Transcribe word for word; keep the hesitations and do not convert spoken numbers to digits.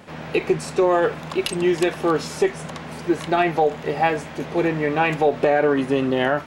It could store, you can use it for six, this nine volt, it has to put in your nine volt batteries in there.